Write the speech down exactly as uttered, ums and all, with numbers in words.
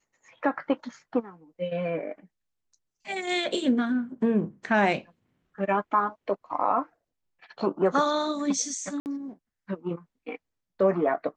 較的好きなので、えー、いいな。うん、はい。グラタンとか、よくああ、美味しそう。食べますね。ドリアと